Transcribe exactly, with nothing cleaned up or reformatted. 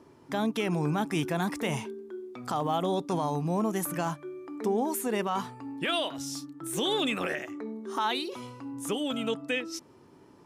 関係もうまくいかなくて変わろうとは思うのですが、どうすれば。よし、象に乗れ。はい、象に乗って